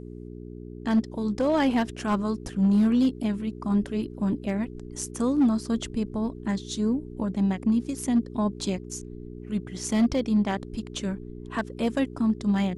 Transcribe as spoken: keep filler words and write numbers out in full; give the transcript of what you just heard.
And although I have traveled through nearly every country on earth, still no such people as you or the magnificent objects represented in that picture have ever come to my